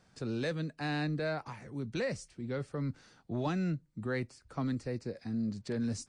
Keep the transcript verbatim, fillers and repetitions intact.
till eleven, and uh, we're blessed. We go from one great commentator and journalist